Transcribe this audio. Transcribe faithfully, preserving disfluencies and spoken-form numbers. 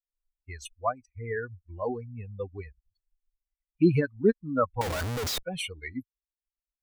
his white hair blowing in the wind. He had written the poem especially